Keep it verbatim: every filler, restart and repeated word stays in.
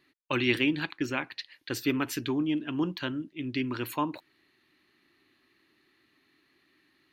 Olli Rehn hat gesagt, dass wir Mazedonien ermuntern in dem Reformprozess.